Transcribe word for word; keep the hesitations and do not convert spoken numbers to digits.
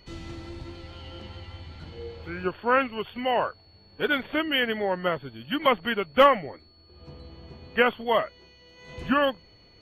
See, your friends were smart. They didn't send me any more messages. You must be the dumb one. Guess what? You're